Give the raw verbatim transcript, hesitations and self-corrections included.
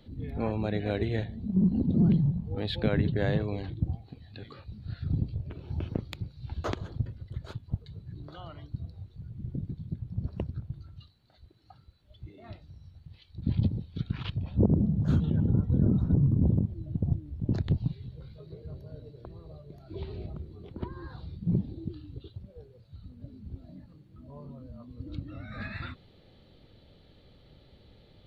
वो हमारी गाड़ी है, हम इस गाड़ी पे आए हुए हैं। देखो